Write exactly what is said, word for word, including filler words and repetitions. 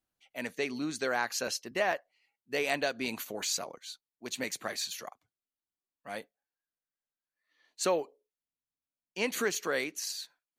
And if they lose their access to debt, they end up being forced sellers, which makes prices drop, right? So interest rates